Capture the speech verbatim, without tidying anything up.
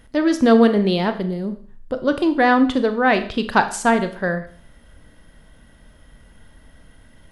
There was no one in the avenue, but looking round to the right he caught sight of her.